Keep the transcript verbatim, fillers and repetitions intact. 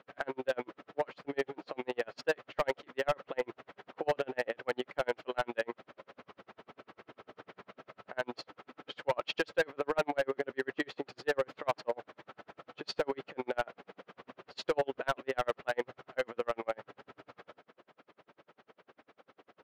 and um, watch the movements on the uh, stick, try and keep the aeroplane coordinated when you're going for landing. And just watch, just over the runway we're going to be reducing to zero throttle, just so we can uh, stall down the aeroplane over the runway.